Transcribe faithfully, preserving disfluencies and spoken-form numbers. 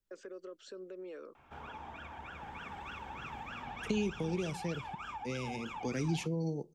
ser otra opción de miedo. Sí, podría ser. Eh, por ahí yo